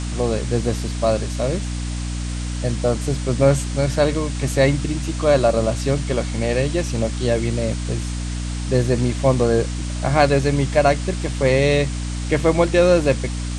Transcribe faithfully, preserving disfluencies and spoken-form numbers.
lo de, desde sus padres, ¿sabes? Entonces, pues no es, no es algo que sea intrínseco de la relación que lo genere ella, sino que ya viene, pues, desde mi fondo, de, ajá, desde mi carácter que fue, que fue moldeado desde pequeño